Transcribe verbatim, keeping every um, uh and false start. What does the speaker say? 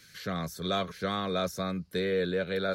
chance, l'argent, la santé, les relations.